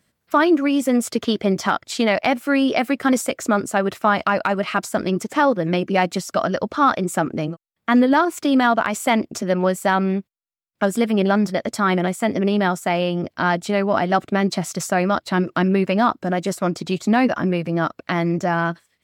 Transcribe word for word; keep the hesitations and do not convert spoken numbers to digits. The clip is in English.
find reasons to keep in touch. You know, every every kind of six months I would find I, I would have something to tell them. Maybe I just got a little part in something. And the last email that I sent to them was, um, I was living in London at the time, and I sent them an email saying, uh, do you know what? I loved Manchester so much. I'm I'm moving up, and I just wanted you to know that I'm moving up. And uh,